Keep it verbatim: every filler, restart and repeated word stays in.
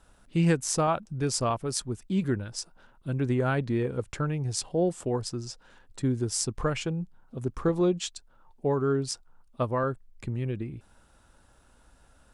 He had sought this office with eagerness, under the idea of turning his whole forces to the suppression of the privileged orders of our community.